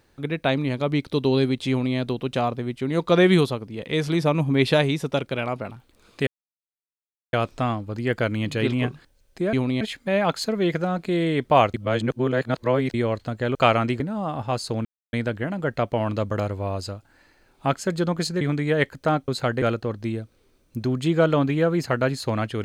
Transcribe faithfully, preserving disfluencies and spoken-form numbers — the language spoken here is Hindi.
अगले टाइम नहीं हैगा भी एक तो दो दे विच ही होनी है, दो तो चार दे विच होनी है, वो कदे भी हो सकती है। इसलिए सानूं हमेशा ही सतर्क रहना पैना ते आदतां वधिया करनियां चाहिदियां ते होनी है। मैं अक्सर वेखदा कि भारती बाजनगोल औरतां कह लो कारां दी ना आह सोने दा गहना गट्टा पाउण दा बड़ा रिवाज आ। अक्सर जदों किसी दी हुंदी आ, एक तां साडे गल तुरदी आ, दूजी गल आउंदी आ भी साडा जी सोना चोरी